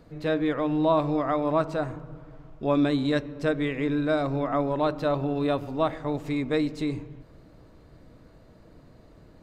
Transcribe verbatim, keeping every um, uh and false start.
يتبع الله عورته، ومن يتبع الله عورته يفضحه في بيته.